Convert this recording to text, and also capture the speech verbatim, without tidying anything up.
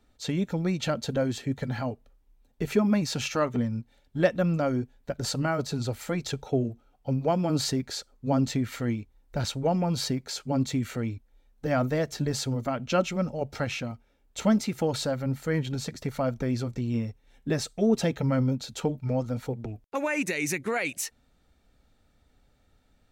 so you can reach out to those who can help. If your mates are struggling, let them know that the Samaritans are free to call on one one six, one two three. That's one one six, one two three. They are there to listen without judgment or pressure, twenty-four seven, three hundred sixty-five days of the year. Let's all take a moment to talk more than football. Away days are great,